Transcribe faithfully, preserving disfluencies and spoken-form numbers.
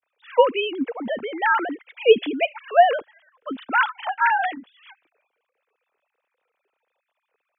zudem unter dem Namen Katie Maxwell und Martha Arndt.